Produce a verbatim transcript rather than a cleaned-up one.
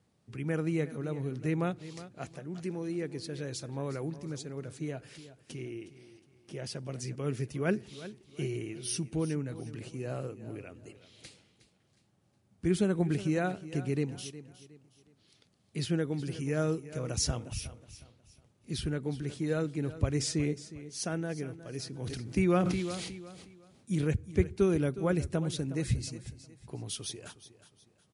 El primer día que hablamos del tema, hasta el último día que se haya desarmado la última escenografía que, que haya participado del festival, eh, supone una complejidad muy grande. Pero es una complejidad que queremos, es una complejidad que abrazamos, es una complejidad que nos parece sana, que nos parece constructiva y respecto de la cual estamos en déficit como sociedad.